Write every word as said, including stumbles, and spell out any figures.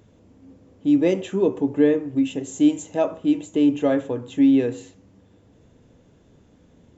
he went through a programme which has since helped him stay dry for three years